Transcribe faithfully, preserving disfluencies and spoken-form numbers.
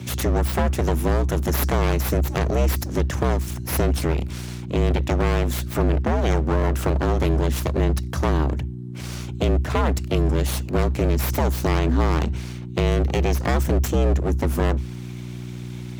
to refer to the vault of the sky since at least the twelfth century, and it derives from an earlier word from Old English that meant cloud. In current English, welkin is still flying high, and it is often teamed with the verb